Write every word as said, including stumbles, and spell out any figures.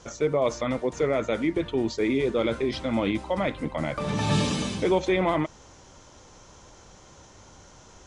به آستان قدس رضوی به توسعه عدالت اجتماعی کمک می‌کند. به گفته محمد